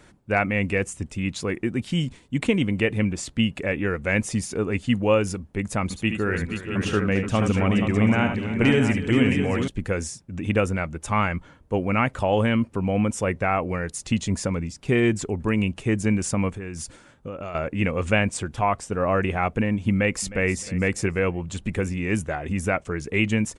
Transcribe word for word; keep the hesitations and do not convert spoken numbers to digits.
that man gets to teach. Like, like he, you can't even get him to speak at your events. He's like, he was a big time speaker, and speaker, I'm sure made tons of money doing that, but he doesn't even do it anymore just because he doesn't have the time. But when I call him for moments like that, where it's teaching some of these kids or bringing kids into some of his Uh, you know, events or talks that are already happening, he makes space, he makes it available just because he is that. He's that for his agents,